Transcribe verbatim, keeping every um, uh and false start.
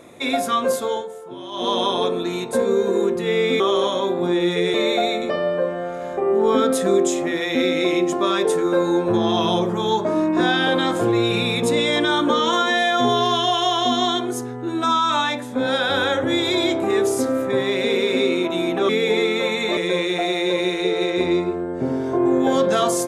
Is on so fondly today away, were to change by tomorrow and a fleet in my arms, like fairy gifts fading away. Would thou